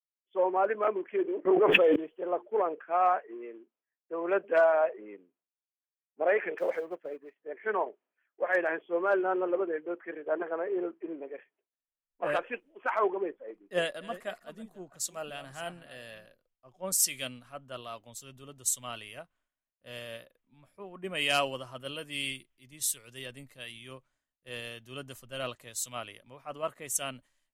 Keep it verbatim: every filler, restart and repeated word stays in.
Soomaali maamulkeedu wuxuu uga faa'iideystay la kulanka dawladda Mareykanka waxay uga faa'iideysteen xino waxay dhahay Soomaaliland labada indhood ka ridaanagana in in naga marka si sax uga may faa'iideystay marka adinku ka Soomaaliland ahaan aqoonsigan hadda la aqoonsaday dawladda Soomaaliya ee muxuu dhimayaa wada hadaladii idii socday adinka iyo dawladda federaalka ee Soomaaliya ma waxaad warkaysaan